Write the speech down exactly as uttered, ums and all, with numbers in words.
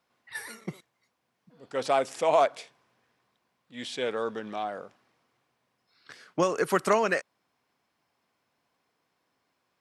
Because I thought you said Urban Meyer. Well, if we're throwing it